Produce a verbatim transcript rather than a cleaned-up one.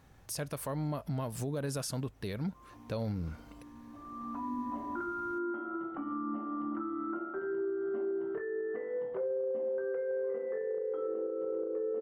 de certa forma, uma, uma vulgarização do termo. Então...